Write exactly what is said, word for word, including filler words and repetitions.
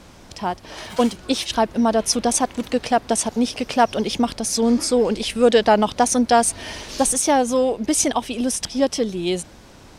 hat. Und ich schreibe immer dazu, das hat gut geklappt, das hat nicht geklappt und ich mache das so und so und ich würde da noch das und das. Das ist ja so ein bisschen auch wie Illustrierte lesen.